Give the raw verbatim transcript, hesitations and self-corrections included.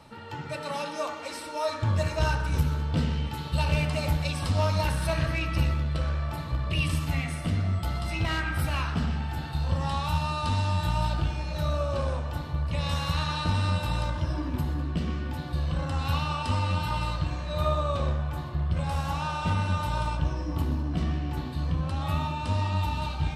Il petrolio e i suoi derivati, la rete e i suoi asserviti, business, finanza, radio, cavolo, radio, cavolo.